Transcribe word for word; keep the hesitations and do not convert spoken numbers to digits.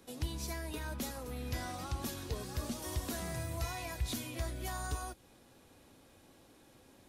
你想要的温柔，我不问，我要去拥有。